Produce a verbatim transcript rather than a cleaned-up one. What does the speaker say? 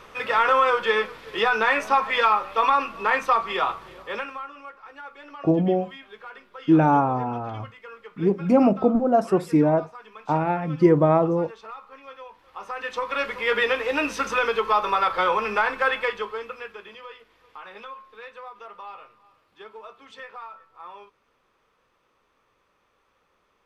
के आणे वियो हुजे या नाइंसाफ़ी आहे, तमाम नाइंसाफ़ी आहे। इन्हनि माण्हुनि वटि अञा ॿियनि माण्हुनि la digamos cómo la sociedad ha llevado